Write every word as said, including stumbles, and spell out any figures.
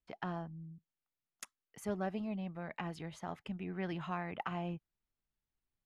um, so loving your neighbor as yourself can be really hard. I